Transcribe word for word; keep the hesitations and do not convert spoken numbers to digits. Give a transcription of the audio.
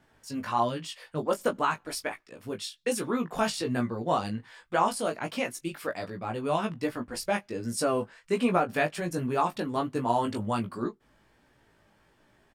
in college, you know, what's the Black perspective, which is a rude question, number one, but also like I can't speak for everybody. We all have different perspectives. And so thinking about veterans, and we often lump them all into one group.